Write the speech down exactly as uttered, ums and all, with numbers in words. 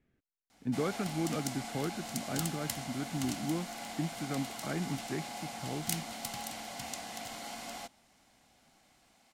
In Deutschland wurden also bis heute zum einunddreißigsten dritten null Uhr insgesamt einundsechzigtausend